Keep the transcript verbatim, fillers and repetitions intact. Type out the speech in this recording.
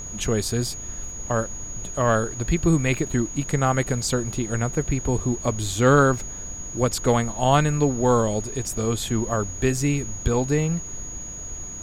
choices are are the people who make it through economic uncertainty are not the people who observe what's going on in the world. It's those who are busy building